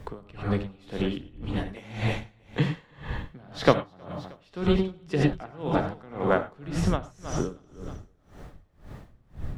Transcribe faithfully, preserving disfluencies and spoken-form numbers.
僕は基本的に一人いないねしかも一人じゃあろうがなかろうがクリスマス